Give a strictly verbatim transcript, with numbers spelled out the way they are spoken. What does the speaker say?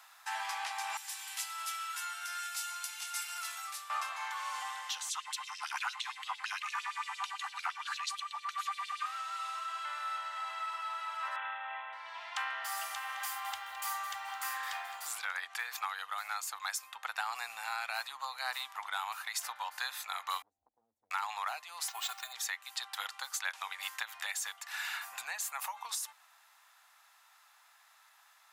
Здравейте в новия брой на съвместното предаване на Радио България и програма Христо Ботев на България. Национално радио. Слушате ни всеки четвъртък след новините в десет. Днес на фокус